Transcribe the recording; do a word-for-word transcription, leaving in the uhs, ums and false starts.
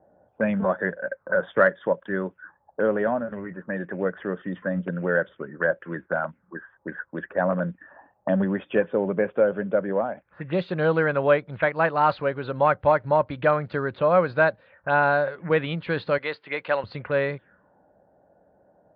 seemed like a, a straight swap deal early on, and we just needed to work through a few things, and we're absolutely wrapped with um, with, with with Callum, and, and we wish Jets all the best over in W A. Suggestion earlier in the week, in fact late last week, was that Mike Pike might be going to retire. Was that uh, where the interest, I guess, to get Callum Sinclair?